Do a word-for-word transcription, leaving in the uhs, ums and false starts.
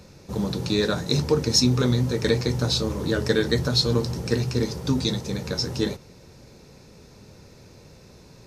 como tú quieras, es porque simplemente crees que estás solo, y al creer que estás solo, crees que eres tú quien tienes que hacer, quienes